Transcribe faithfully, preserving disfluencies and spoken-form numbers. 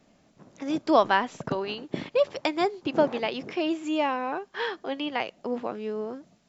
I think two of us going if and then people will be like you crazy ah only like both of you